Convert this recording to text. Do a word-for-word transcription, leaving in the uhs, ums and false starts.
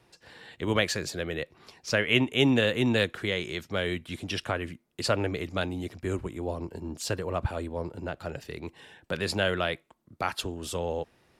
It will make sense in a minute. So in, in the in the creative mode, you can just kind of, it's unlimited money and you can build what you want and set it all up how you want and that kind of thing. But there's no like battles or